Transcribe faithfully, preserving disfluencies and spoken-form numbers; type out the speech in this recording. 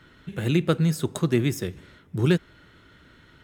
पहली पत्नी सुक्खू देवी से भूले